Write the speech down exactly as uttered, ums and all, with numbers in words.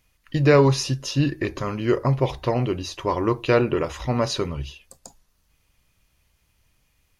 Idaho City est un lieu important de l'histoire locale de la franc-maçonnerie.